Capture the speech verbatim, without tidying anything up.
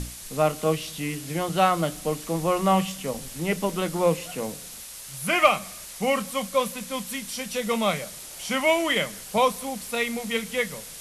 wartości związane z polską wolnością, z niepodległością. Wzywam twórców Konstytucji trzeciego maja. Przywołuję posłów Sejmu Wielkiego.